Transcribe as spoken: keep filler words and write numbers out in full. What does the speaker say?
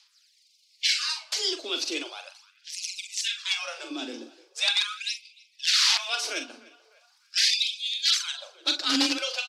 ትልቁ መፍትሄ ነው ማለት ነው። አይወረንም አይደለም እግዚአብሔር ማስረዳ በቃ ምን ብለው